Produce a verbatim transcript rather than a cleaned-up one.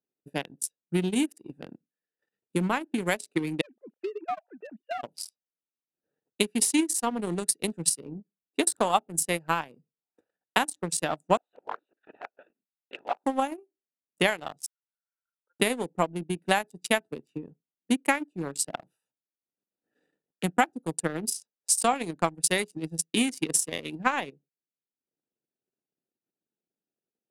event, relieved even. You might be rescuing them from feeding off of themselves. If you see someone who looks interesting, just go up and say hi. Ask yourself what's the worst that could happen. They walk away, they're lost. They will probably be glad to chat with you. Be kind to yourself. In practical terms, starting a conversation is as easy as saying hi.